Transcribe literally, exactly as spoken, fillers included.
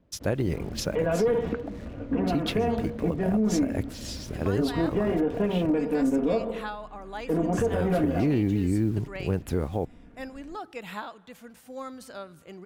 studying sex, teaching people about sex. That is my profession. So for you, you went through a whole... And we look at how different forms of